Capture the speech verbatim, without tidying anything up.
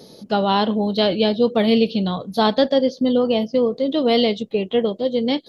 गवार हो जा या जो पढ़े लिखे ना हो, ज्यादातर इसमें लोग ऐसे होते हैं जो वेल एजुकेटेड होते हैं, जिन्हें